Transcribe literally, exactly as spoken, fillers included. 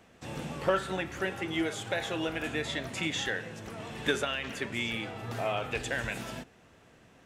Personally printing you a special limited edition t-shirt designed to be uh, determined.